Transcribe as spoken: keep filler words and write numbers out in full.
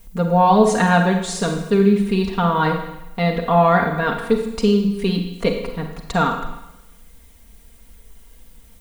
The walls average some thirty feet high and are about fifteen feet thick at the top.